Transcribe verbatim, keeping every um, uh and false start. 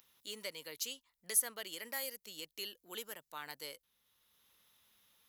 இந்த நிகழ்ச்சி டிசம்பர் இரண்டாயிரத்தி எட்டில் ஒளிபரப்பானது.